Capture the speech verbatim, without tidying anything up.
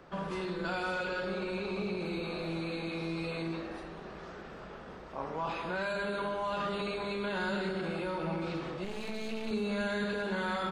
رب العالمين الرحمن الرحيم مالك يوم الدين إياك